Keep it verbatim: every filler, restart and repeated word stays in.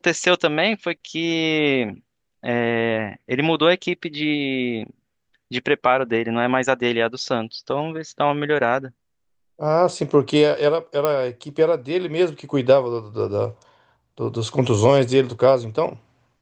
aconteceu também foi que é, ele mudou a equipe de, de preparo dele, não é mais a dele, é a do Santos. Então vamos ver se dá uma melhorada. Ah, sim, porque era, era, a equipe era dele mesmo que cuidava do- do- da- do- das contusões dele, do caso, então.